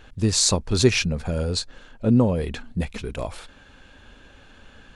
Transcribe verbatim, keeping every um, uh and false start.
This supposition of hers annoyed Nekhludoff.